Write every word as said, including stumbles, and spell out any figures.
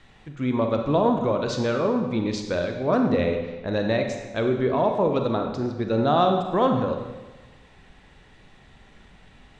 to dream of a blonde goddess in her own Venusberg one day, and the next I would be off over the mountains with a gnarled Brunhild.